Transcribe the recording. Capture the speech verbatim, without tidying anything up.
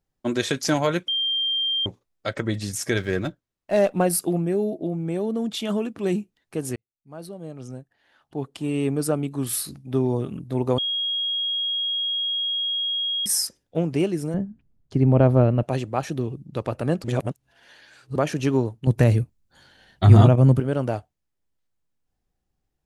Não deixa de ser um roleplay. Eu acabei de descrever, né? É, mas o meu, o meu não tinha roleplay. Quer dizer, mais ou menos, né? Porque meus amigos do, do lugar, um deles, né? Que ele morava na parte de baixo do, do apartamento. Já- Baixo, digo, no térreo. E eu Aham. morava no primeiro andar.